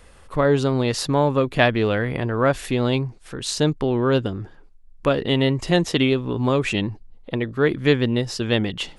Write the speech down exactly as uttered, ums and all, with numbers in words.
requires only a small vocabulary and a rough feeling for simple rhythm, but an intensity of emotion and a great vividness of image.